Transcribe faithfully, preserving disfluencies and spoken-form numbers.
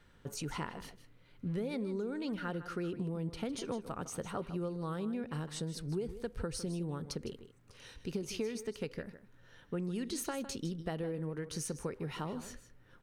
you have. Then learning how to create more intentional thoughts that help you align your actions with the person you want to be. Because here's the kicker. When you decide to eat better in order to support your health,